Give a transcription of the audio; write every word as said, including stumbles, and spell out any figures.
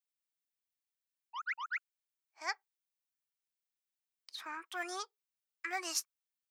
え？本当に？無理し